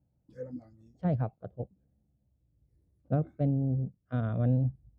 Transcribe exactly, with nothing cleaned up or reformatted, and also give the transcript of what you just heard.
ใช้ลำรางนี้ใช่ครับกระทบแล้วเป็นอ่ามัน